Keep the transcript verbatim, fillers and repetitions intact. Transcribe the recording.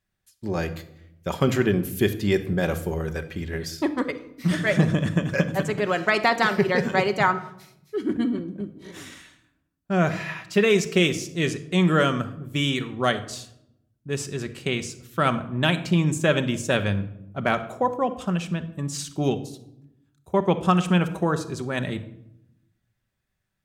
like the one hundred fiftieth metaphor that Peter's. right, right. That's a good one. Write that down, Peter. Write it down. uh, today's case is Ingram v. Wright. This is a case from nineteen seventy-seven about corporal punishment in schools. Corporal punishment, of course, is when a